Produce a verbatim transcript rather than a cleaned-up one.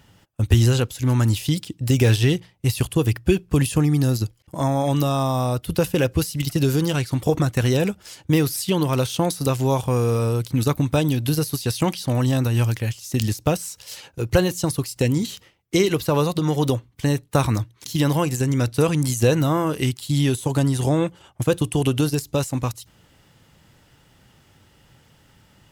Un paysage absolument magnifique, dégagé et surtout avec peu de pollution lumineuse. On a tout à fait la possibilité de venir avec son propre matériel, mais aussi on aura la chance d'avoir, euh, qui nous accompagnent, deux associations qui sont en lien d'ailleurs avec la Cité de l'Espace, euh, Planète Science Occitanie et l'Observatoire de Montredon, Planète Tarn, qui viendront avec des animateurs, une dizaine, hein, et qui euh, s'organiseront en fait autour de deux espaces en particulier.